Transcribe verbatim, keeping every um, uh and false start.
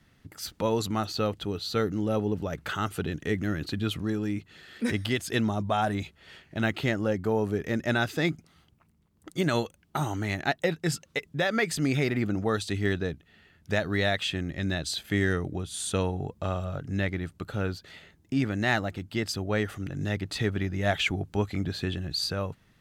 expose myself to a certain level of like confident ignorance. It just really, it gets in my body and I can't let go of it. And and I think, you know, oh man, I, it, it's, it, that makes me hate it even worse to hear that that reaction and that sphere was so uh, negative, because even that, like, it gets away from the negativity, the actual booking decision itself.